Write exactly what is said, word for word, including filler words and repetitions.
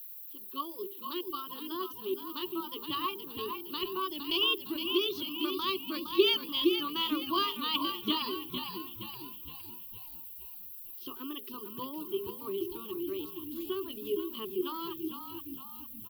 Of gold. My father loves me. My father died for me. My father made provision for my forgiveness no matter what I have done. So I'm going to come boldly before his throne of grace. Some of you have not